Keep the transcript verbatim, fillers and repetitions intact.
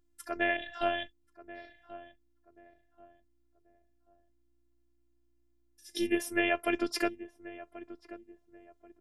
ですかね。はい。好きですね。やっぱりどっちかですね。やっぱりどっちかですね。やっぱり